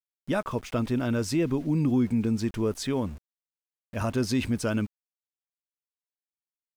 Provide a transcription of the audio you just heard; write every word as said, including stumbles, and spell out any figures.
Jakob stand in einer sehr beunruhigenden Situation. Er hatte sich mit seinem